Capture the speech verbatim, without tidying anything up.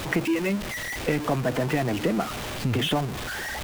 que tienen eh, competencia en el tema, uh-huh. que son